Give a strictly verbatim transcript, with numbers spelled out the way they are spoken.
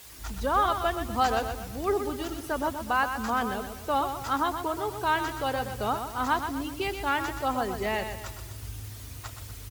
जँ अपन घरक बूढ़ बुजुर्ग सभक बात मानब तऽ अहाँ कोनो काण्ड करब तऽ अहाँक नीके काण्ड कहल जायत।